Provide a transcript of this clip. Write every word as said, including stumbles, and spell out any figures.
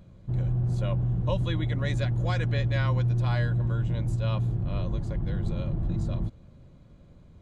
Good. So hopefully we can raise that quite a bit now with the tire conversion and stuff. Uh, looks like there's a police officer.